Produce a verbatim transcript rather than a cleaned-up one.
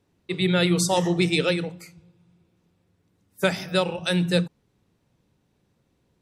بما يصاب به غيرك، فاحذر أن تكون